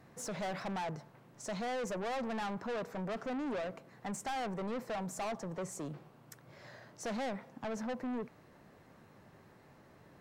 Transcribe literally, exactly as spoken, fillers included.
Suhair Hamad. Suhair is a world-renowned poet from Brooklyn, New York, and star of the new film Salt of the Sea. Suhair, I was hoping you